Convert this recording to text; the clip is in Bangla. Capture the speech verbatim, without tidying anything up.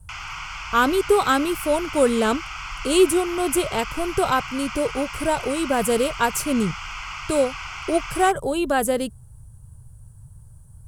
আমি তো আমি ফোন করলাম এই জন্য যে এখন তো আপনি তো উখরা ওই বাজারে আছেনই, তো উখরার ওই বাজারে